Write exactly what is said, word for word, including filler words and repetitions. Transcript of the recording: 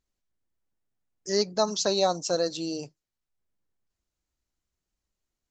एकदम सही आंसर है जी।